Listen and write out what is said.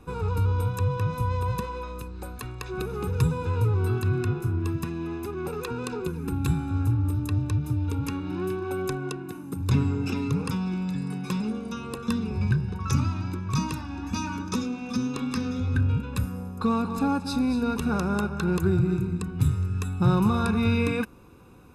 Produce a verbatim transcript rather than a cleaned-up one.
কথা ছিল থাকবে আমারই